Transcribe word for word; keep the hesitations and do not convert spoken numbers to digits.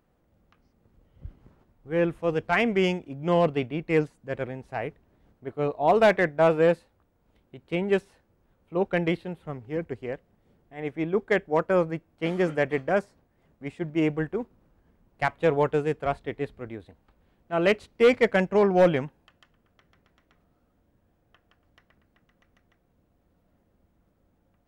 We will for the time being ignore the details that are inside, because all that it does is it changes flow conditions from here to here, and if we look at what are the changes that it does, we should be able to capture what is the thrust it is producing. Now let us take a control volume